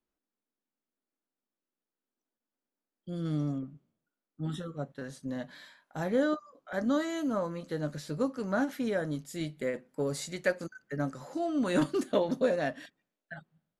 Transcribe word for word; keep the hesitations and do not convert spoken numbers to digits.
うん。面白かったですね。あれを、あの映画を見て、なんかすごくマフィアについてこう知りたくなって、なんか本も読んだ覚えが